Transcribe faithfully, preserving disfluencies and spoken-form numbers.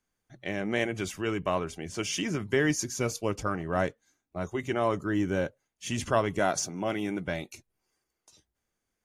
And man, it just really bothers me. So she's a very successful attorney, right? Like we can all agree that she's probably got some money in the bank.